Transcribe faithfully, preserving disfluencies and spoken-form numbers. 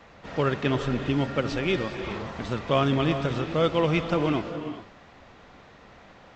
por el que nos sentimos perseguidos. El sector animalista, el sector ecologista, bueno,